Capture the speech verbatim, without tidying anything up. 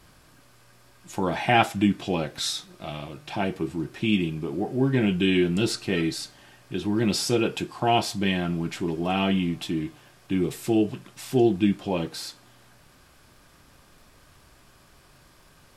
for a half duplex uh, type of repeating. But what we're going to do in this case is we're going to set it to crossband, which would allow you to do a full full duplex